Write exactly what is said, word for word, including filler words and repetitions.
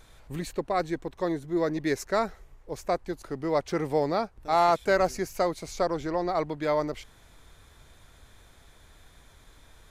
W listopadzie pod koniec była niebieska, ostatnio była czerwona, a teraz jest cały czas szaro-zielona albo biała na przykład.